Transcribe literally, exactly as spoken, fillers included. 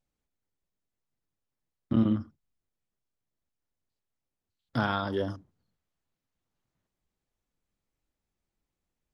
Mm. Ah, ya.